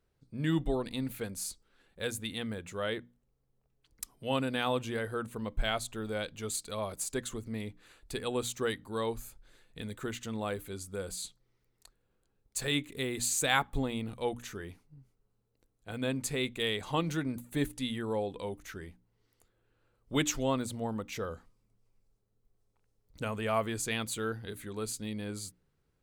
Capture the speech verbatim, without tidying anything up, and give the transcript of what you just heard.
newborn infants as the image, right? One analogy I heard from a pastor that just, oh, it sticks with me to illustrate growth in the Christian life is this. Take a sapling oak tree and then take a one hundred fifty-year-old oak tree. Which one is more mature? Now, the obvious answer, if you're listening, is